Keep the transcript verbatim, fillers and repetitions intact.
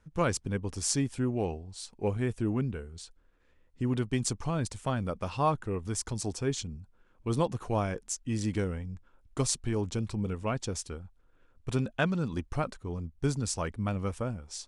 Had Bryce been able to see through walls or hear through windows, he would have been surprised to find that the Harker of this consultation was not the quiet, easygoing, gossipy old gentleman of Wrychester, but an eminently practical and businesslike man of affairs.